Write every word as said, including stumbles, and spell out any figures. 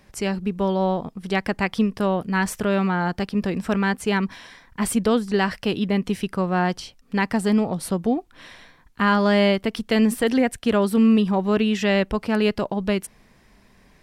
by bolo vďaka takýmto nástrojom a takýmto informáciám asi dosť ľahké identifikovať nakazenú osobu, ale taký ten sedliacky rozum mi hovorí, že pokiaľ je to obec